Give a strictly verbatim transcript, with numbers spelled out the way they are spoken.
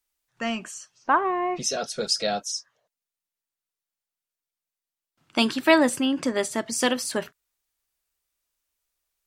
Thanks. Bye. Peace out, Swift Scouts. Thank you for listening to this episode of Swift